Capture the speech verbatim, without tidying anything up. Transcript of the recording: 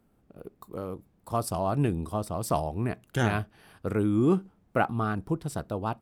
คศหนึ่งคศสองเนี่ยนะหรือประมาณพุทธศตวรรษ